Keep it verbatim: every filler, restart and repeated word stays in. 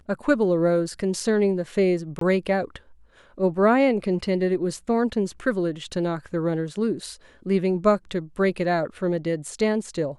A quibble arose concerning the phase break out. O'Brien contended it was Thornton's privilege to knock the runners loose, leaving Buck to break it out from a dead standstill.